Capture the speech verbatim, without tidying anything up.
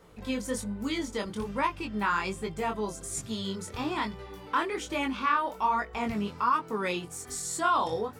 It gives us wisdom to recognize the devil's schemes and understand how our enemy operates so